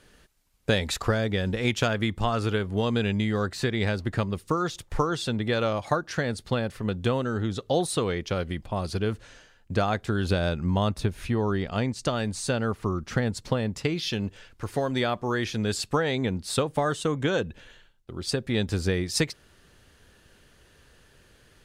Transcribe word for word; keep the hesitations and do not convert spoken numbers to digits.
Thanks, Craig. And H I V-positive woman in New York City has become the first person to get a heart transplant from a donor who's also H I V positive. Doctors at Montefiore Einstein Center for Transplantation performed the operation this spring, and so far so good. The recipient is a six.